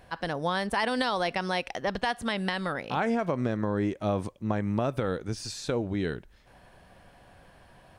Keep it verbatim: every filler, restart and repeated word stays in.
happen at once. I don't know. Like, I'm like, but that's my memory. I have a memory of my mother. This is so weird.